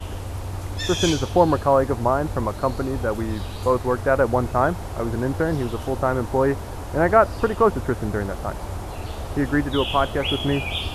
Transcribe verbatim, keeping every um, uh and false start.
Tristan is a former colleague of mine from a company that we both worked at at one time. I was an intern, he was a full-time employee, and I got pretty close to Tristan during that time. He agreed to do a podcast with me.